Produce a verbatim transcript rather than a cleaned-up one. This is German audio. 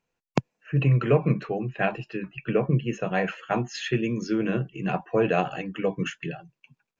Für den Glockenturm fertigte die Glockengießerei Franz Schilling Söhne in Apolda ein Glockenspiel an.